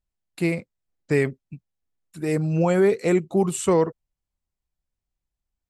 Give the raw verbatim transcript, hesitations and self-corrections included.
que te, te mueve el cursor